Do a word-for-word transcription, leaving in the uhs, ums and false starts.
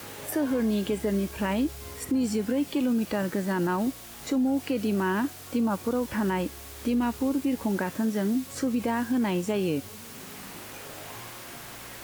सोहोरनि गेजेरनिफ्राय स्निजिब्रै किल'मिटार गोजानाव चुमौ केडिमा डिमापुराव थानाय डिमापुर बिरखं गाथोनजों सुबिदा होनाय जायो।